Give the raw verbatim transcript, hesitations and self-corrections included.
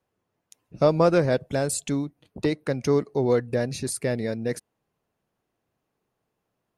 Her mother had plans to take control over Danish Scania next.